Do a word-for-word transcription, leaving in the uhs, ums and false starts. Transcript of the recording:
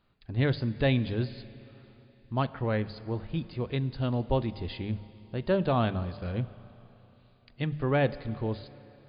And here are some dangers. Microwaves will heat your internal body tissue. They don't ionize though. Infrared can cause